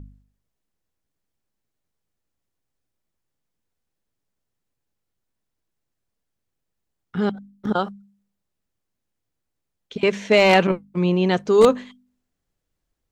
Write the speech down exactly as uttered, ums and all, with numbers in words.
Aham. Que ferro, menina, tu.